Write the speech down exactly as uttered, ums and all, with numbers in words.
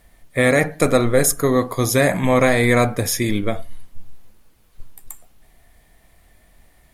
È retta dal vescovo José Moreira da Silva.